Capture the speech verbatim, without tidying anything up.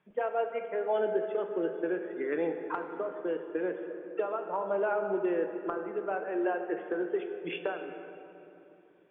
جوز یک حیوان بسیار پر استرسیه، یعنی حساس به استرسه. جوز حامله هم بوده، مزید بر علت استرسش بیشتر بود.